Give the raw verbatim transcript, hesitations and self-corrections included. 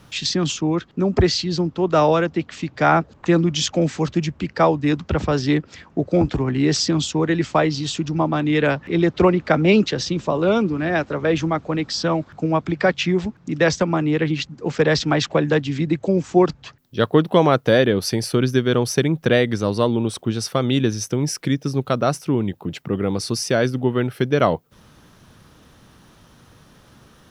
sensor, não precisam toda hora ter que ficar tendo o desconforto de picar o dedo para fazer o controle. E esse sensor ele faz isso de uma maneira eletronicamente, assim falando, né, através de uma conexão com o aplicativo, e desta maneira a gente oferece mais qualidade de vida e conforto. De acordo com a matéria, os sensores deverão ser entregues aos alunos cujas famílias estão inscritas no Cadastro Único de Programas Sociais do Governo Federal.